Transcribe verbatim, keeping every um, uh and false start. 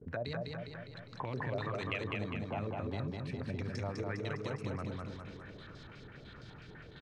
Daria, con el reñero también, sí,